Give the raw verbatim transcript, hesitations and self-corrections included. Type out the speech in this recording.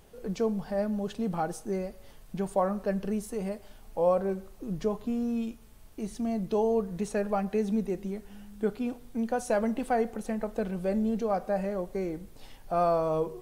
जो है मोस्टली भारत से है, जो फॉरेन कंट्री से है, और जो कि इसमें दो डिसएडवांटेज भी देती है, क्योंकि इनका पचहत्तर परसेंट ऑफ द रेवेन्यू जो आता है ओके